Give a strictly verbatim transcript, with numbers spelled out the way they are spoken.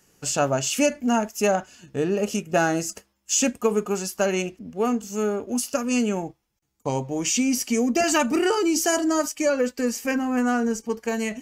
Warszawa, świetna akcja, Lechii Gdańsk szybko wykorzystali błąd w ustawieniu. Kobusiński uderza, broni Sarnowski, ależ to jest fenomenalne spotkanie.